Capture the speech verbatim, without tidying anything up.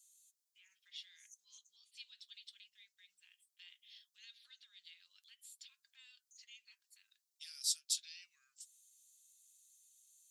Yeah, for sure. We'll we'll see what twenty twenty-three brings us. But without further ado, let's talk about today's episode. Yeah, so today we're